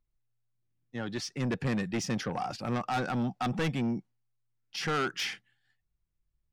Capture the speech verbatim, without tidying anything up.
you know, just independent, decentralized. I'm, I, I'm, I'm thinking church